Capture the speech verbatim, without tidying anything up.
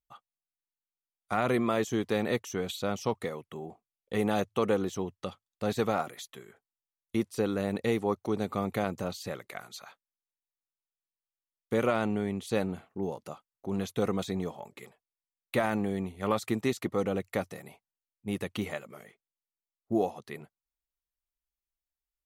Äärimmäisyyteen eksyessään sokeutuu, ei näe todellisuutta tai se vääristyy. Itselleen ei voi kuitenkaan kääntää selkäänsä. Peräännyin sen luota, kunnes törmäsin johonkin. Käännyin ja laskin tiskipöydälle käteni. Niitä kihelmöi. Huohotin.